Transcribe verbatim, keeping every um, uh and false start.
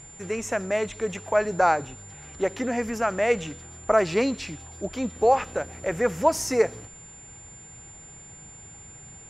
residência médica de qualidade. E aqui no Revisamed, pra gente, o que importa é ver você